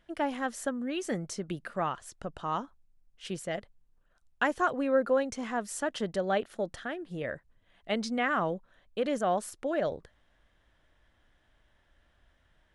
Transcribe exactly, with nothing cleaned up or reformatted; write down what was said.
I think I have some reason to be cross, Papa, she said. I thought we were going to have such a delightful time here, and now it is all spoiled.